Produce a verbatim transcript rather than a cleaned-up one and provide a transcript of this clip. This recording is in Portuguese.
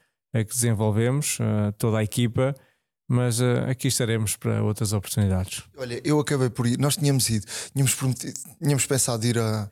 uh, que desenvolvemos, uh, toda a equipa, mas uh, aqui estaremos para outras oportunidades. Olha, eu acabei por ir, nós tínhamos ido, tínhamos, prometido, tínhamos pensado ir a,